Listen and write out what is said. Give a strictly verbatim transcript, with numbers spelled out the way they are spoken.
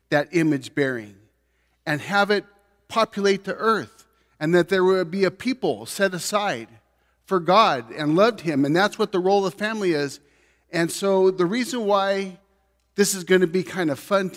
that image bearing and have it populate the earth, and that there would be a people set aside for God and loved him. And that's what the role of the family is. And so the reason why this is going to be kind of fun